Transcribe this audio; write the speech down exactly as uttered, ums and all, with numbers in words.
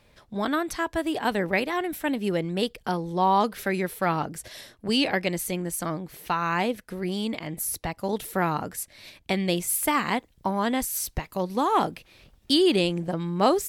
one on top of the other right out in front of you and make a log for your frogs. We are going to sing the song Five Green and Speckled Frogs. And they sat on a speckled log, eating the most